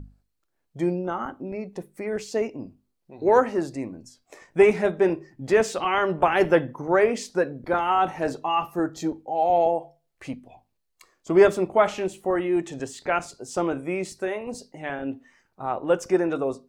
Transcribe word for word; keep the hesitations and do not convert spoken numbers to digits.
do not need to fear Satan mm-hmm. or his demons. They have been disarmed by the grace that God has offered to all people. So we have some questions for you to discuss some of these things, and uh, let's get into those